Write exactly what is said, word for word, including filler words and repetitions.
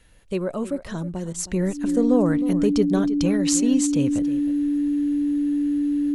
They were overcome by the Spirit of the Lord, and they did not dare seize David.